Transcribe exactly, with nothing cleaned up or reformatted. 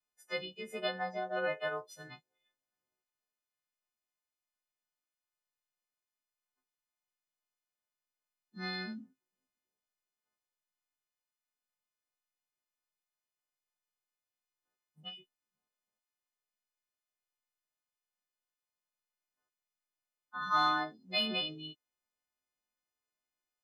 तरीके से करना ज्यादा बेटर ऑप्शन है। हम्म हाँ नहीं नहीं नहीं